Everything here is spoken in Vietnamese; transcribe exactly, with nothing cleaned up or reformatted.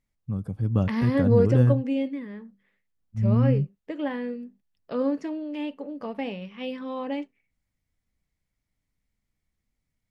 ngồi cà phê bệt tới À, cỡ ngồi nửa trong đêm. công viên ấy hả? Trời Ừm, ơi, tức là ờ trông nghe cũng có vẻ hay ho đấy.